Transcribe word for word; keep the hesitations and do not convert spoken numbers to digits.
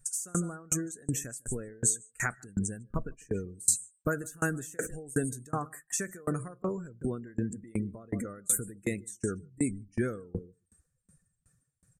sun loungers and chess players, captains and puppet shows. By the time the ship pulls into dock, Chico and Harpo have blundered into being bodyguards for the gangster Big Joe.